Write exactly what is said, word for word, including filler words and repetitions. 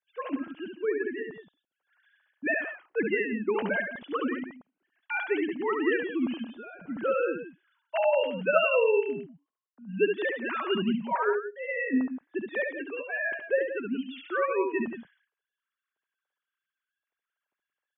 Some are just the way it is. Now, again, going back to swimming, I think it's more the evolution side because, although the technology part and the technical aspect of the stroke is